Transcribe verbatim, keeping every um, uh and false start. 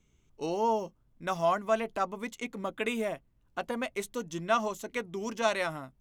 ਓਹ! ਨਹਾਉਣ ਵਾਲੇ ਟੱਬ ਵਿੱਚ ਇੱਕ ਮੱਕੜੀ ਹੈ ਅਤੇ ਮੈਂ ਇਸ ਤੋਂ ਜਿੰਨਾ ਹੋ ਸਕੇ ਦੂਰ ਜਾ ਰਿਹਾ ਹਾਂ।